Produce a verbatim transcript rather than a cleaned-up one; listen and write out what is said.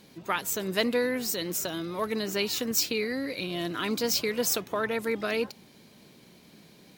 Brought some vendors and some organizations here, and I'm just here to support everybody.